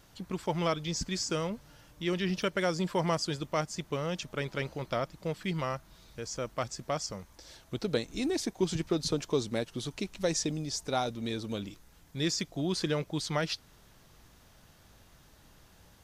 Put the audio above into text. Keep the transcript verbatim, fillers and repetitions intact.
aqui para o formulário de inscrição e onde a gente vai pegar as informações do participante para entrar em contato e confirmar essa participação. Muito bem. E nesse curso de produção de cosméticos, o que, que vai ser ministrado mesmo ali? Nesse curso, ele é um curso mais